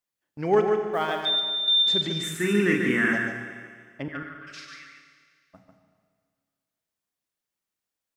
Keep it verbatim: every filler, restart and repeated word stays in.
Northern Christ to be seen again, and you're